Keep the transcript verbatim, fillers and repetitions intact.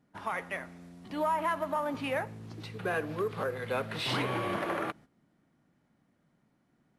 Partner. Do I have a volunteer? Too bad we're partnered up, because she...